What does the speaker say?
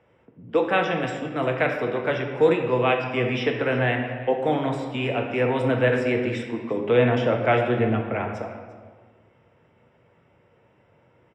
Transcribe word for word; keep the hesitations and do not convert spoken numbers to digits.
Dokážeme, súdne lekárstvo dokáže korigovať tie vyšetrené okolnosti a tie rôzne verzie tých skutkov. To je naša každodenná práca.